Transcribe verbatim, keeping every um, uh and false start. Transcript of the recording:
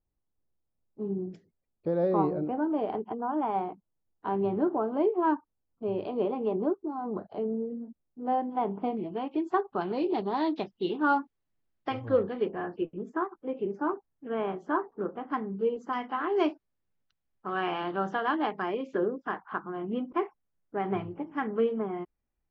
Ừm. Cái đấy thì Còn anh cái vấn đề anh anh nói là, à, nhà nước quản lý ha, thì em nghĩ là nhà nước, ơ, em nên làm thêm những cái chính sách quản lý này nó chặt chẽ hơn, đúng tăng rồi. cường cái việc, ờ, kiểm soát đi kiểm soát, rà soát được các hành vi sai trái đi, hoặc là rồi sau đó là phải xử phạt thật là nghiêm khắc và Ừ. nặng các hành vi mà